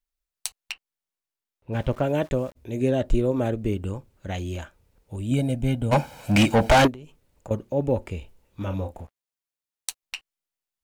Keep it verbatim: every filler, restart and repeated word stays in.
Ng'ato ka ng'ato nigi ratiro mar bedo raia. Oyiene bedo gi opande kod oboke mamoko.